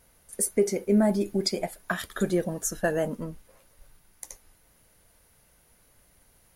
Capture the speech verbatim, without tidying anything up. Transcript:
Es ist bitte immer die U T F acht Kodierung zu verwenden.